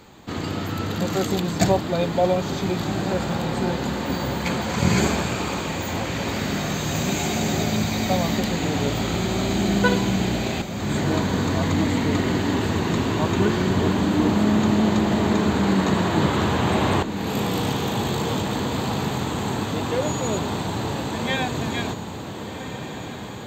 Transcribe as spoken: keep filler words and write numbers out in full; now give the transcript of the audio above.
Nefesinizi toplayın. Balon şişirik nefesinizi. Tamam, teşekkür ederim. altmış. Geçer misiniz? Gelin, gelin.